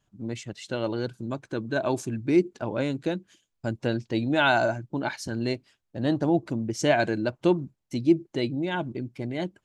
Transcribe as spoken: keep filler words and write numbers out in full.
مش هتشتغل غير في المكتب ده او في البيت او ايا كان، فانت التجميعه هتكون احسن. ليه؟ لان انت ممكن بسعر اللابتوب تجيب تجميعه بامكانيات